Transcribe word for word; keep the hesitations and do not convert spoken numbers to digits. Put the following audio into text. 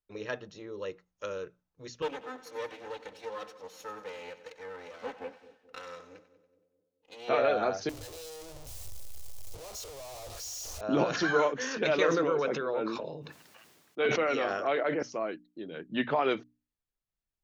And we had to do like a we split into groups. We had to do like a geological survey of the area. Okay. Um, yeah. Oh, that's super. Lots of rocks. Uh, lots of rocks. Yeah, I can't remember what they're all called. No, fair yeah. enough. I, I guess like you know, you kind of